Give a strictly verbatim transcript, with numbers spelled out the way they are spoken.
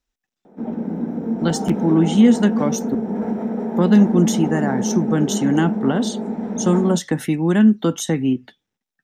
Les tipologies de costos que es poden considerar subvencionables són les que figuren tot seguit.